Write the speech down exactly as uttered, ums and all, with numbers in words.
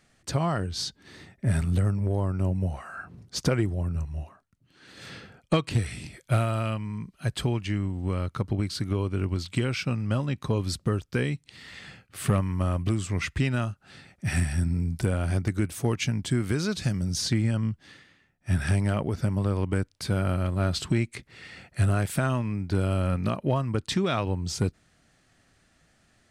Tars and learn war no more. Study war no more. Okay, um, I told you uh, a couple of weeks ago that it was Gershon Melnikov's birthday from uh, Blues Rosh Pina, and uh, had the good fortune to visit him and see him and hang out with him a little bit uh, last week. And I found uh, not one but two albums that